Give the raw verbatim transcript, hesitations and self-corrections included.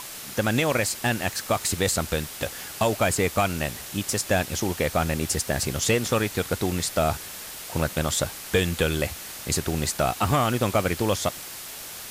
Tämä Neores N X kaksi vessanpönttö aukaisee kannen itsestään ja sulkee kannen itsestään. Siinä on sensorit, jotka tunnistaa, kun olet menossa pöntölle, niin se tunnistaa, ahaa, nyt on kaveri tulossa.